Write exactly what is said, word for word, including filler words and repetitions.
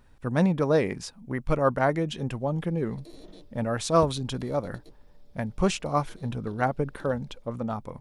For many delays, we put our baggage into one canoe, and ourselves into the other, and pushed off into the rapid current of the Napo.